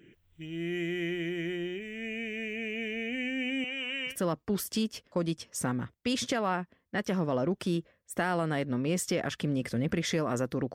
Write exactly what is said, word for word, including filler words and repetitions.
Chcela pustiť chodiť sama. Píšťala, naťahovala ruky, stála na jednom mieste, až kým niekto neprišiel a za tú ruku